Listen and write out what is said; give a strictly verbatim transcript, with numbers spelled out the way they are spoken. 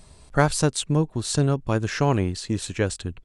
Perhaps that smoke was sent up by the Shawnees, he suggested.